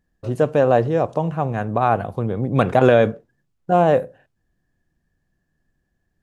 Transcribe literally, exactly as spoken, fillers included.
ที่จะเป็นอะไรที่แบบต้องทำงานบ้านอ่ะคุณแบบเหมือนกันเลยใช่